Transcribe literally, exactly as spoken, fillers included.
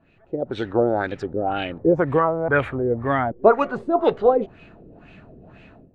Camp is a grind. It's a grind. It's a grind. Definitely a grind. But with the simple play,